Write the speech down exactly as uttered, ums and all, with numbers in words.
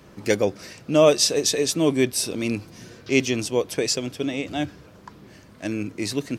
Giggle. No, it's it's it's no good. I mean, Adrian's what, twenty-seven, twenty-eight now, and he's looking